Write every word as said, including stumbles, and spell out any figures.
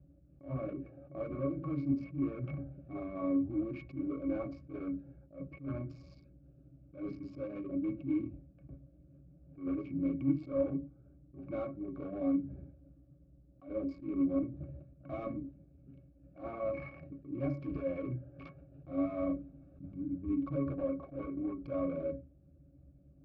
Hi, uh, there are other persons here uh, who wish to announce their appearance, that is to say, a Mickey. The others may do so. If not, we'll go on. I don't see anyone. Um, uh, yesterday, uh, the clerk of our court worked out a